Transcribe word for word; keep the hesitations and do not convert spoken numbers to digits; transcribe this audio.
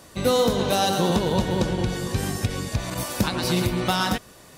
또 가고 당신만을